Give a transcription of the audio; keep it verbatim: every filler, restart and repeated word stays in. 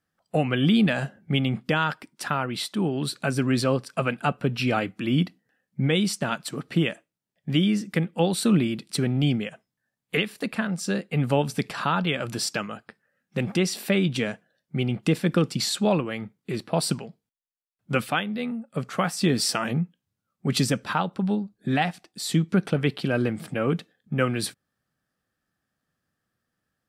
or melena, meaning dark, tarry stools as a result of an upper G I bleed, may start to appear. These can also lead to anemia. If the cancer involves the cardia of the stomach, then dysphagia, meaning difficulty swallowing, is possible. The finding of Troisier's sign, which is a palpable left supraclavicular lymph node known as